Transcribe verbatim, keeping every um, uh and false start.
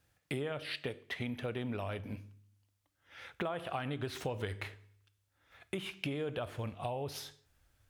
Er steckt hinter dem Leiden. Gleich einiges vorweg. Ich gehe davon aus,